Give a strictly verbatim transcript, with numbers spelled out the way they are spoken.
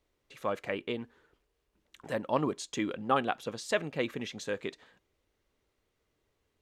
five K in, then onwards to nine laps of a seven K finishing circuit